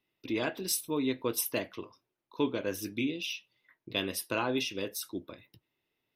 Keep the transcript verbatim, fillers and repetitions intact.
Prijateljstvo je kot steklo, ko ga razbiješ, ga ne spraviš več skupaj.